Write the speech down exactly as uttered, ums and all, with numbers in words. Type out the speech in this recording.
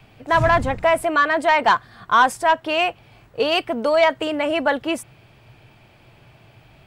इतना बड़ा झटका ऐसे माना जाएगा। आस्था के एक दो या तीन नहीं बल्कि